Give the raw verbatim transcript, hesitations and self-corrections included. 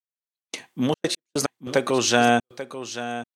Muszę ci przyznać do tego, że, do tego, że